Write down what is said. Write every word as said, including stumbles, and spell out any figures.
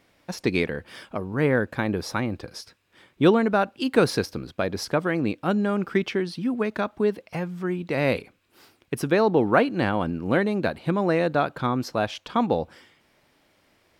investigator, a rare kind of scientist. You'll learn about ecosystems by discovering the unknown creatures you wake up with every day. It's available right now on learning dot himalaya dot com slash tumble.